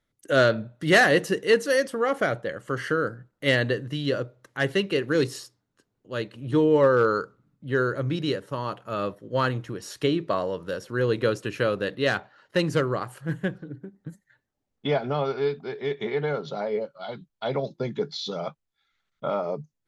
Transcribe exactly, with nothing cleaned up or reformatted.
Uh, yeah, it's it's it's rough out there for sure. And the uh, I think it really like your your immediate thought of wanting to escape all of this really goes to show that yeah, things are rough. Yeah, no, it, it it is. I I I don't think it's uh uh